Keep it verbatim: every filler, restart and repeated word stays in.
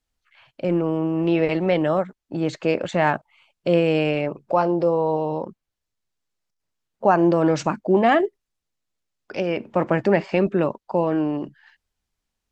en un nivel menor. Y es que, o sea, eh, cuando, cuando nos vacunan, eh, por ponerte un ejemplo, con